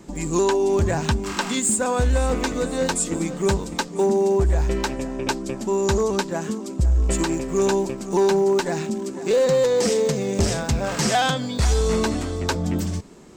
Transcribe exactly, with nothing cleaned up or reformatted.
Beholder, this our love, we go there till we grow older, older, till we grow older. Yeah, yeah, yeah.